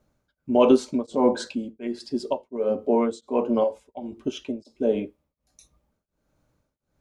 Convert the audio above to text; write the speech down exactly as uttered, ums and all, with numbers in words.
Modest Mussorgsky based his opera Boris Godunov on Pushkin's play.